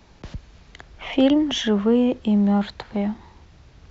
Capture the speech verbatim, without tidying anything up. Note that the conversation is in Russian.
фильм живые и мертвые